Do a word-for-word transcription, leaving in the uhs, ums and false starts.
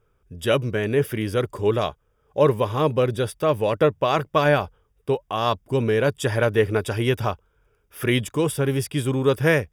جب میں نے فریزر کھولا اور وہاں برجستہ واٹر پارک پایا تو آپ کو میرا چہرہ دیکھنا چاہیے تھا۔ فریج کو سروس کی ضرورت ہے!